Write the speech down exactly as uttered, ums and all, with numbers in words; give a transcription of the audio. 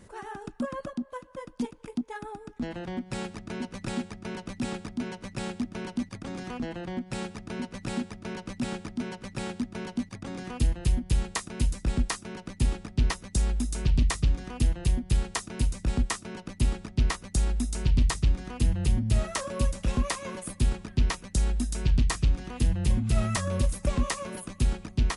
Grab, grab a butter, take it down.